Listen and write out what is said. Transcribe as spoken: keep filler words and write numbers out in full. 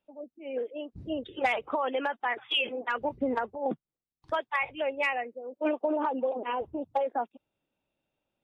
ukuthi inkinga ikhona emabhasini nakuphi nakuphi kodwa kulo nyaka nje uNkulunkulu uhambe ngathi